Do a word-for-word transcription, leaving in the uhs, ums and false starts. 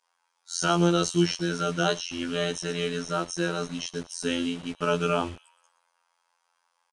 Самой насущной задачей является реализация различных целей и программ.